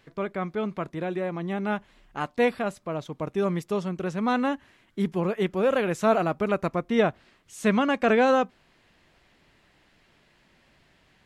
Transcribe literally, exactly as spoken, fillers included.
actual campeón partirá el día de mañana a Texas para su partido amistoso entre semana y, por, y poder regresar a la Perla Tapatía. Semana cargada